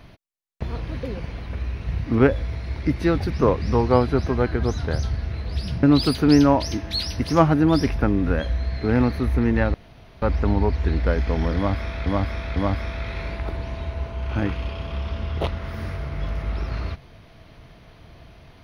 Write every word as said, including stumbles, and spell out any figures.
上、一応ちょっと動画をちょっとだけ撮って、上の包みの一番端まで来たので、上の包みに上がって戻ってみたいと思います。います、います。はい。